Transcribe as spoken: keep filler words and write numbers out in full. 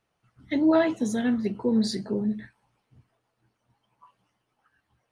Anwa ay teẓram deg umezgun?